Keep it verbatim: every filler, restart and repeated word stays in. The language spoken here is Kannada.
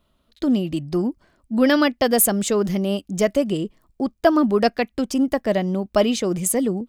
ಒತ್ತು ನೀಡಿದ್ದು, ಗುಣಮಟ್ಟದ ಸಂಶೋಧನೆ ಜತೆಗೆ ಉತ್ತಮ ಬುಡಕಟ್ಟು ಚಿಂತಕರನ್ನು ಪರಿಶೋಧಿಸಲು